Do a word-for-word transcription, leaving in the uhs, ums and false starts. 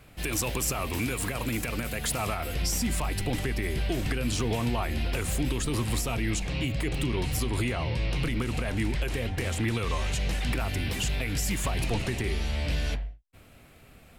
Tens ao passado, navegar na internet é que está a dar. Seafight ponto pt, o grande jogo online. Afunda os teus adversários e captura o tesouro real. Primeiro prémio até dez mil euros. Grátis em Seafight ponto pt.